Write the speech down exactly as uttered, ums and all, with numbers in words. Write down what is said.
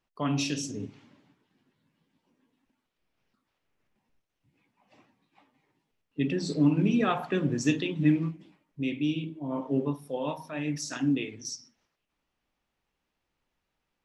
consciously. It is only after visiting him maybe or over four or five Sundays